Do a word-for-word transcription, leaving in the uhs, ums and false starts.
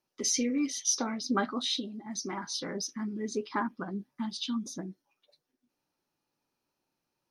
The series stars Michael Sheen as Masters and Lizzy Caplan as Johnson.